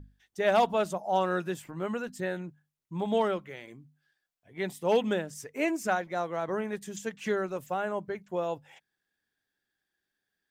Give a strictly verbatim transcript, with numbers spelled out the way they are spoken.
to help us honor this Remember the ten Memorial Game against Ole Miss inside Gallagher Arena to secure the final Big twelve